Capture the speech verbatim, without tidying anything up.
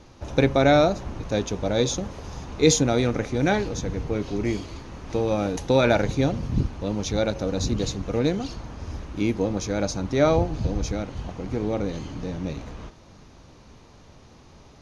preparadas, está hecho para eso. Es un avión regional, o sea que puede cubrir toda, toda la región. Podemos llegar hasta Brasilia sin problema y podemos llegar a Santiago, podemos llegar a cualquier lugar de, de América.